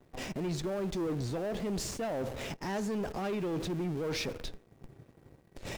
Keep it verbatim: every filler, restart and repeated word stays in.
and he's going to exalt himself as an idol to be worshipped.